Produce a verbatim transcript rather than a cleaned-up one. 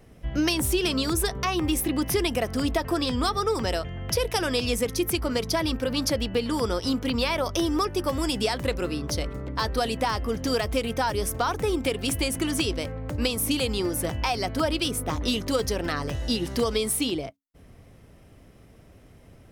Mensile News è in distribuzione gratuita con il nuovo numero. Cercalo negli esercizi commerciali in provincia di Belluno, in Primiero e in molti comuni di altre province. Attualità, cultura, territorio, sport e interviste esclusive. Mensile News è la tua rivista, il tuo giornale, il tuo mensile.